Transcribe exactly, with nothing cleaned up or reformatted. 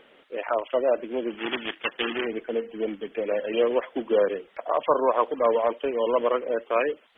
xaafadaha degmada Buurburta qeybaheeda kala duwan bedela ayaa wax ku gaaray afar ruux ku dhaawacantay oo laba rag ay tahay